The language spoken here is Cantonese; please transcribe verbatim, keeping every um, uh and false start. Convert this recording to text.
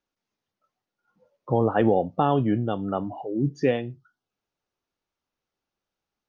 個奶黃包軟腍腍好正